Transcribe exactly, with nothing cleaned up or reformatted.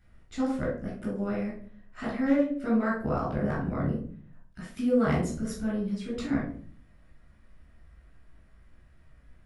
Chelford, like the lawyer, had heard from Mark Wilder that morning a few lines postponing his return.